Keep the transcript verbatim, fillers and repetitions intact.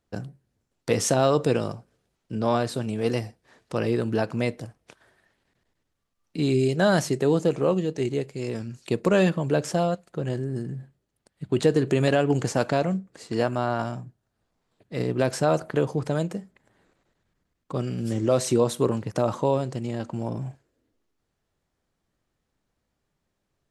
Pesado, pero no a esos niveles por ahí de un black metal. Y nada, si te gusta el rock, yo te diría que, que pruebes con Black Sabbath, con el... Escuchate el primer álbum que sacaron, que se llama eh, Black Sabbath, creo justamente, con el Ozzy Osbourne que estaba joven, tenía como...